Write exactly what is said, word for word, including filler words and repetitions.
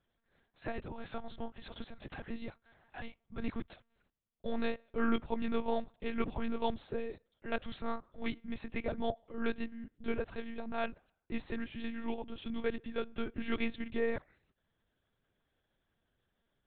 Ça aide au référencement et surtout ça me fait très plaisir. Allez, bonne écoute. On est le premier novembre et le premier novembre c'est la Toussaint, oui, mais c'est également le début de la trêve hivernale et c'est le sujet du jour de ce nouvel épisode de Juris Vulgaire.